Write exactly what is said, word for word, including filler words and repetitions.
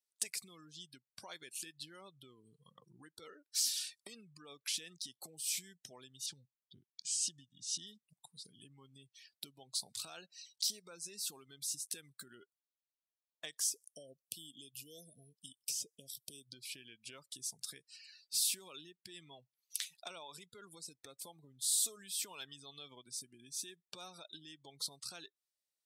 technologie de private ledger de euh, Ripple, une blockchain qui est conçue pour l'émission de C B D C, donc les monnaies de banque centrale, qui est basée sur le même système que le X R P Ledger, X R P de chez Ledger, qui est centré sur les paiements. Alors, Ripple voit cette plateforme comme une solution à la mise en œuvre des C B D C par les banques centrales